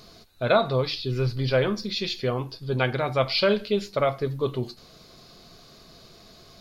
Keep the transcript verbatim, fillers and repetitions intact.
Radość ze zbliżających się świąt wynagradza wszelkie straty w gotówce.